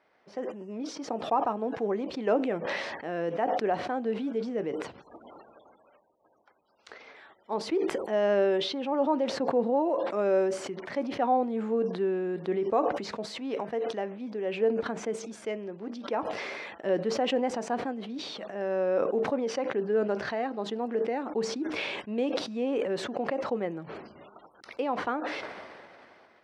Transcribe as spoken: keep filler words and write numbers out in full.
mille six cent trois pardon, pour l'épilogue, euh, date de la fin de vie d'Élisabeth. Ensuite, euh, chez Jean-Laurent del Socorro, euh, c'est très différent au niveau de, de l'époque, puisqu'on suit en fait la vie de la jeune princesse Hissène Boudica, euh, de sa jeunesse à sa fin de vie, euh, au premier siècle de notre ère, dans une Angleterre aussi, mais qui est euh, sous conquête romaine. Et enfin,